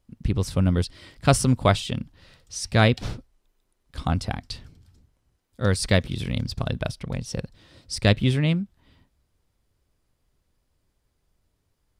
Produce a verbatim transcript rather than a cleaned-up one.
people's phone numbers. Custom question. Skype contact. Or Skype username is probably the best way to say that. Skype username.